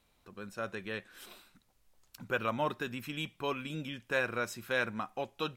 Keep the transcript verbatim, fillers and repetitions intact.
Pensate che per la morte di Filippo l'Inghilterra si ferma otto